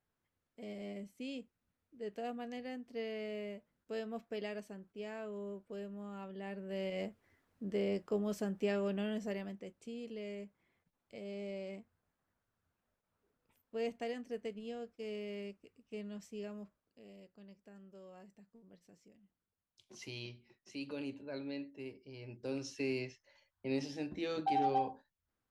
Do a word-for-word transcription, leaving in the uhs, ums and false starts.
Eh, sí, de todas maneras, entre podemos pelar a Santiago, podemos hablar de, de cómo Santiago no necesariamente es Chile. eh, Puede estar entretenido que, que- que nos sigamos eh, conectando a estas conversaciones. Sí, sí, Connie, totalmente. Entonces, en ese sentido, quiero